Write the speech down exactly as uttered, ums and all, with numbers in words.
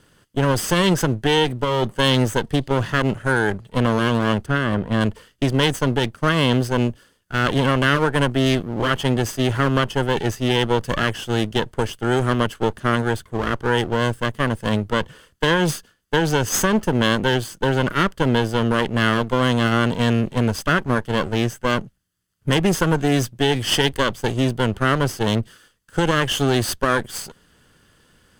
you know, was saying some big, bold things that people hadn't heard in a long, long time. And he's made some big claims, and, uh, you know, now we're going to be watching to see how much of it is he able to actually get pushed through, how much will Congress cooperate with, that kind of thing. But there's there's a sentiment, there's there's an optimism right now going on in, in the stock market, at least, that maybe some of these big shakeups that he's been promising could actually spark